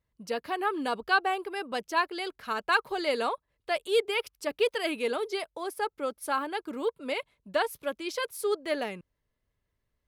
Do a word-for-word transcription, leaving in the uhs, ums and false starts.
जखन हम नबका बैंकमे बच्चाक लेल खाता खोलयलहुँ तँ ई देखि चकित रहि गेलहुँ जे ओ सब प्रोत्साहनक रूपमे दस प्रतिशत सूद देलनि।